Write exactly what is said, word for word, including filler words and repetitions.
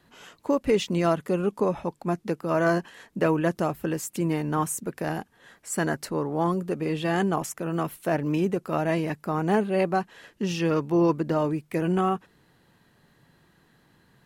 کو پیشنیار کرد که حکمت دکاره دولت فلسطین ناس بکه. سناتور وانگ دبیجه ناس کرنا فرمی دکاره یکانه ریبه جبو بداوی کرنا